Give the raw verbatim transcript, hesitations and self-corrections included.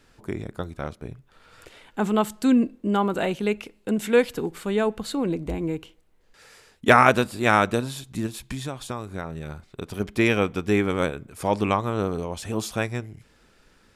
Oké, okay, hij kan gitaar spelen. En vanaf toen nam het eigenlijk een vlucht ook voor jou persoonlijk, denk ik. Ja, dat, ja, dat, is, dat is bizar snel gegaan, ja. Het repeteren, dat deden we vooral de lange, daar was heel streng in.